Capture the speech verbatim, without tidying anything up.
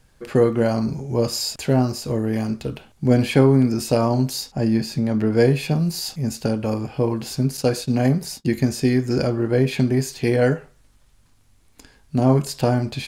program was trance-oriented. When showing the sounds, I'm using abbreviations instead of whole synthesizer names. You can see the abbreviation list here. Now it's time to